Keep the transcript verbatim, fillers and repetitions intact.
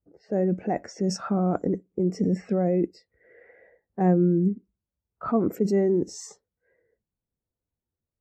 solar plexus, heart, and into the throat. Um, confidence,